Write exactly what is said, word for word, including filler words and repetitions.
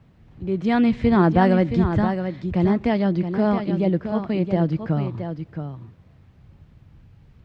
Il est dit en effet dans la Bhagavad Gita qu'à l'intérieur du corps, il y a le propriétaire du corps.